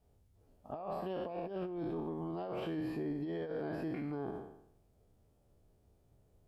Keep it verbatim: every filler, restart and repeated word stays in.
Австрия поддерживает упоминавшиеся идеи относительно